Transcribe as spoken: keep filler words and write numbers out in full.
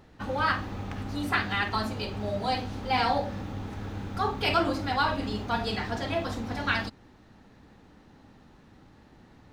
เพราะว่าพี่สั่งงานตอนสิบเอ็ดโมงเว้ยแล้วก็แกก็รู้ใช่ไหมว่าอยู่ดีตอนเย็นอ่ะเขาจะเรียกประชุมเขาจะมา